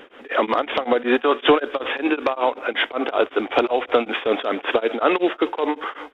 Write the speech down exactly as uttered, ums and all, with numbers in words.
am Anfang war die Situation etwas händelbarer und entspannter als im Verlauf. Dann ist er zu einem zweiten Anruf gekommen